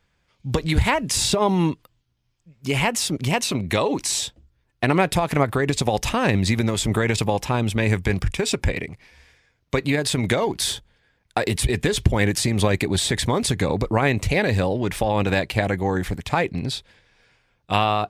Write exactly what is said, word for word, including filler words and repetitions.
but you had some, you had some, you had some goats. And I'm not talking about greatest of all times, even though some greatest of all times may have been participating. But you had some goats. Uh, it's at this point, it seems like it was six months ago, but Ryan Tannehill would fall into that category for the Titans. Uh,